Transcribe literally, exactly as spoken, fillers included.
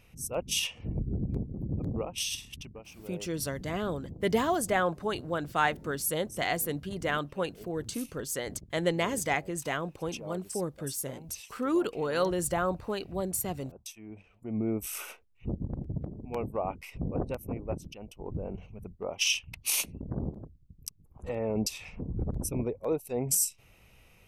such a brush to brush away. Futures are down. The Dow is down zero point one five percent, the S and P down zero point four two percent, and the NASDAQ is down zero point one four percent. Crude oil is down zero point one seven percent. To remove more rock, but definitely less gentle than with a brush. And some of the other things